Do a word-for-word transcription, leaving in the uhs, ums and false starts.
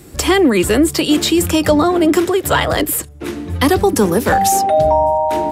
ten reasons to eat cheesecake alone in complete silence. Edible delivers.